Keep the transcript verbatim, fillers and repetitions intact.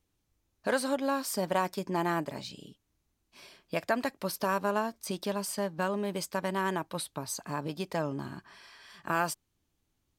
Rozhodla se vrátit na nádraží. Jak tam tak postávala, cítila se velmi vystavená na pospas a viditelná. A